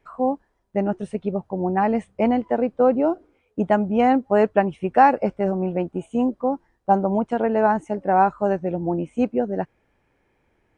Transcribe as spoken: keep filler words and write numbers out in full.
de nuestros equipos comunales en el territorio y también poder planificar este dos mil veinticinco dando mucha relevancia al trabajo desde los municipios, de las